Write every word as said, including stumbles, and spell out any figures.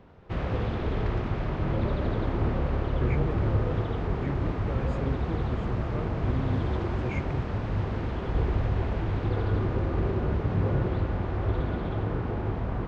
Les gens du groupe paraissaient autour de son crâne de minutes, s'achetant.